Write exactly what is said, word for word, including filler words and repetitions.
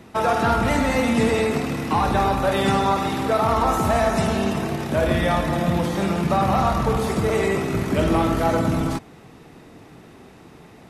जाने मेरिए आजा दरिया दी करा सैरी दरिया मोशन दा पुछ के गल्लां कर